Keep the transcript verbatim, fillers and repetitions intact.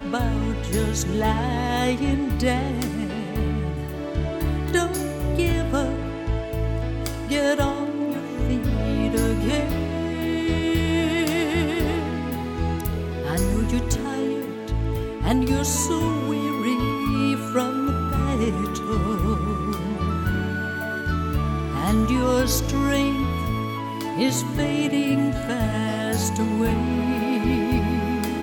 about just lying down. Don't give up, get on your feet again. I know you're tired and you're so weary from the battle, and your strength is fading fast away.